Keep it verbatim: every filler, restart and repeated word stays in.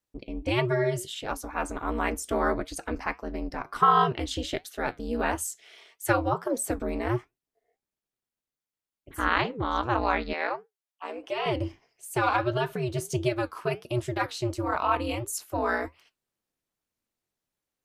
in Danvers. She also has an online store, which is unpack living dot com, and she ships throughout the U S. So welcome, Sabrina. Hi, Mom. How are you? I'm good. So I would love for you just to give a quick introduction to our audience for